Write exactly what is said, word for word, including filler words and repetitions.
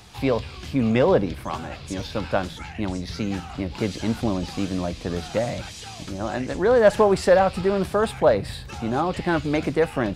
feel humility from it. You know, sometimes, you know, when you see, you know, kids influenced even like to this day, you know, and really that's what we set out to do in the first place, you know, to kind of make a difference.